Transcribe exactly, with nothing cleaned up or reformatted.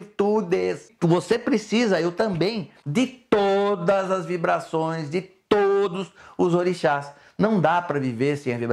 virtudes. Você precisa, eu também, de todas as vibrações, de todos os orixás. Não dá para viver sem a vibração.